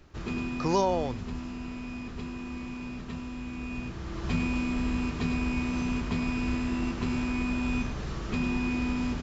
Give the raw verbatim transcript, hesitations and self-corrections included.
Клоун.